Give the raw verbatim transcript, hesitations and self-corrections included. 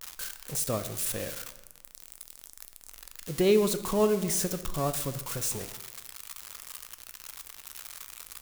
and starting fair. A day was accordingly set apart for the christening.